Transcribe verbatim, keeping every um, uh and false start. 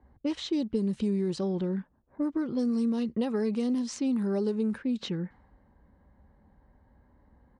If she had been a few years older, Herbert Linley might never again have seen her a living creature.